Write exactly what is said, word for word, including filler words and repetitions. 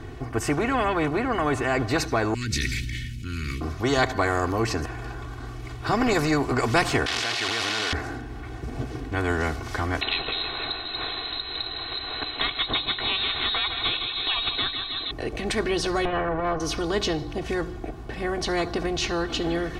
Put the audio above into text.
But see, we don't always, we don't always act just by logic. Mm. We act by our emotions. How many of you, go back here, back here, we have another, another uh, comment. Contributors are right in our world is religion. If your parents are active in church and your